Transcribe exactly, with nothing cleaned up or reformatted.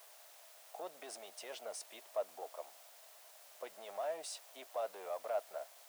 Кот безмятежно спит под боком. Поднимаюсь и падаю обратно.